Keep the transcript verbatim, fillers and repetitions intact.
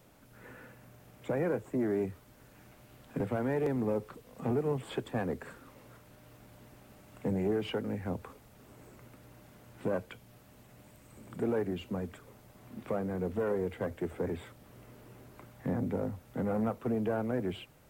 So I had a theory that if I made him look a little satanic, and the ears certainly help, that the ladies might find that a very attractive face. And, uh, and I'm not putting down ladies.